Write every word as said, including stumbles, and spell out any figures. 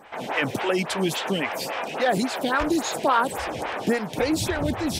and play to his strengths. Yeah, he's found his spots, been patient with his